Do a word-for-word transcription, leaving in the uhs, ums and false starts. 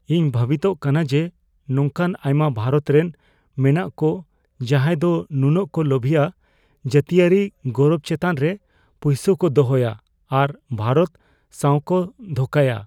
ᱤᱧ ᱵᱷᱟᱹᱵᱤᱛᱚᱜ ᱠᱟᱱᱟ ᱡᱮ ᱱᱚᱝᱠᱟᱱ ᱟᱭᱢᱟ ᱵᱷᱟᱨᱚᱛ ᱨᱮᱱ ᱢᱮᱱᱟᱜ ᱠᱚ ᱡᱟᱦᱟᱸᱭ ᱫᱚ ᱱᱩᱱᱟᱹᱜ ᱠᱚ ᱞᱳᱵᱷᱤᱭᱟ, ᱡᱟᱹᱛᱤᱭᱟᱹᱨᱤ ᱜᱚᱨᱚᱵ ᱪᱮᱛᱟᱱ ᱨᱮ ᱯᱩᱭᱥᱟᱹ ᱠᱚ ᱫᱚᱦᱚᱭᱟ ᱟᱨ ᱵᱷᱟᱨᱚᱛ ᱥᱟᱶᱠᱚ ᱫᱷᱳᱠᱟᱭᱟ ᱾